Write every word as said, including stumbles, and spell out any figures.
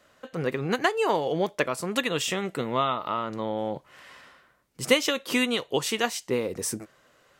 だったんだけど、な何を思ったか、その時のしゅんくんはあの自転車を急に押し出してです